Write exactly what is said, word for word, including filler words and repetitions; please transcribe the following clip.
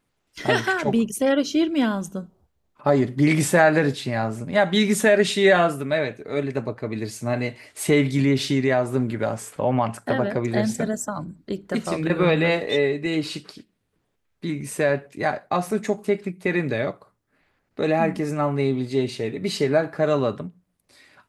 Halbuki çok. Bilgisayara şiir mi yazdın? Hayır, bilgisayarlar için yazdım. Ya bilgisayara şiir yazdım. Evet, öyle de bakabilirsin. Hani sevgiliye şiir yazdığım gibi aslında. O mantıkta Evet, bakabilirsin. enteresan. İlk defa İçinde duyuyorum böyle böyle bir şey. e, değişik bilgisayar, ya aslında çok teknik terim de yok. Böyle Hı. herkesin anlayabileceği şeyde bir şeyler karaladım.